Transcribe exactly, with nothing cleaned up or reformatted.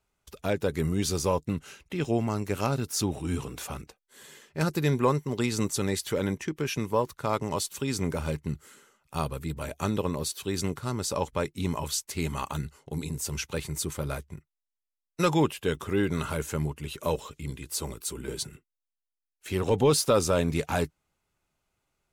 alter Gemüsesorten, die Roman geradezu rührend fand. Er hatte den blonden Riesen zunächst für einen typischen wortkargen Ostfriesen gehalten, aber wie bei anderen Ostfriesen kam es auch bei ihm aufs Thema an, um ihn zum Sprechen zu verleiten. Na gut, der Krüden half vermutlich auch, ihm die Zunge zu lösen. Viel robuster seien die alten